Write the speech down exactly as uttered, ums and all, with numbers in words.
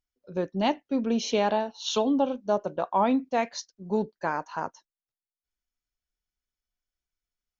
wurdt net publisearre sonder dat er de eintekst goedkard hat.